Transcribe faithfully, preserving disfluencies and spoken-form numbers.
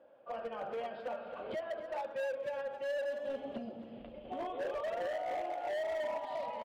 Na festa, quer saber, cadê o Dudu?